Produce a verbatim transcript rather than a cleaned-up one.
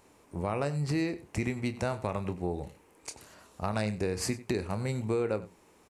வளைஞ்சு திரும்பி தான் பறந்து போகும். ஆனால் இந்த சிட்டு ஹம்மிங் பேர்டை